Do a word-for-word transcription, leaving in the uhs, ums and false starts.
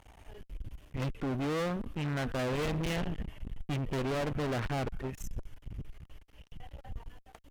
Estudió en la Academia Imperial de las Artes.